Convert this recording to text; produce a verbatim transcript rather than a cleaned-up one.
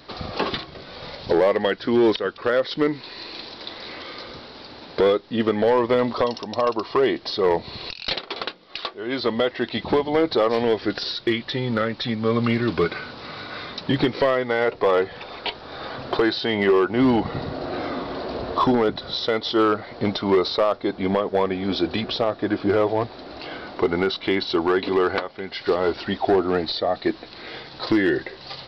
A lot of my tools are Craftsman, but even more of them come from Harbor Freight, so there is a metric equivalent. I don't know if it's eighteen, nineteen millimeter, but you can find that by placing your new coolant sensor into a socket. You might want to use a deep socket if you have one, but in this case a regular half inch drive, three quarter inch socket cleared.